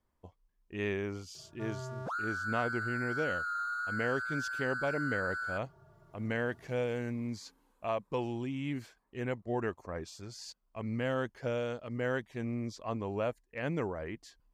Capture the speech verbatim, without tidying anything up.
is is is neither here nor there. Americans care about America. Americans uh, believe in a border crisis. America, Americans on the left and the right